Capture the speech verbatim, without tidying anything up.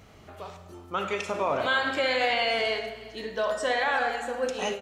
Ma anche il sapore. Ma anche il dolce, cioè, ah, i sapori. Eh.